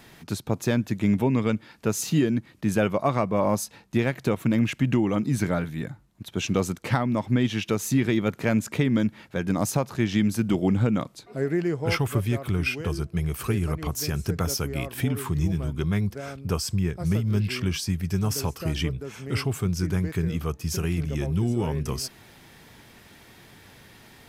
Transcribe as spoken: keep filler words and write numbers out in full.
Das Patienten ging wundern, dass hien dieselbe Araber als Direktor von einem Spidol an Israel wie. Inzwischen dass es kaum noch möglich, dass Syrer über die Grenze kämen, weil den Assad-Regime sie daran hindert. Ich hoffe wirklich, dass es meine frühere Patienten besser geht. Viel von ihnen haben gemeint, dass wir mehr menschlich sind wie den Assad-Regime. Ich hoffe, sie denken über die Israelien nur an das.